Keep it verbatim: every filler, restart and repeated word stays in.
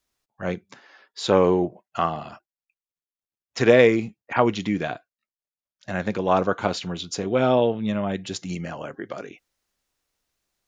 right? So uh, today, how would you do that? And I think a lot of our customers would say, well, you know, I just email everybody.